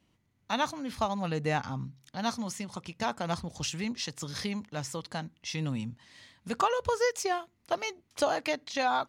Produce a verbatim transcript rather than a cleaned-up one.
אנחנו נבחרנו על ידי העם. אנחנו עושים חקיקה כי אנחנו חושבים שצריכים לעשות כאן שינויים. וכל האופוזיציה תמיד צועקת שה...